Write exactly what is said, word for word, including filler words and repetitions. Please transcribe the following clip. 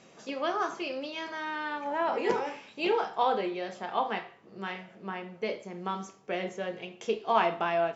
you won't want to split with me one lah !walao! you know you know all the years right all my my my dad's and mum's present and cake all I buy one